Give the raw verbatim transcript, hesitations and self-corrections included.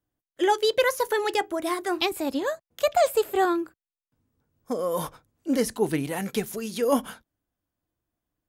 Lo vi, pero se fue muy apurado. ¿En serio? ¿Qué tal si Frog? Oh, ¿descubrirán que fui yo?